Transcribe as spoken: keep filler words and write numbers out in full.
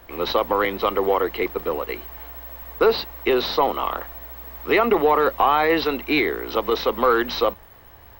the submarine's underwater capability. This is sonar, the underwater eyes and ears of the submerged sub...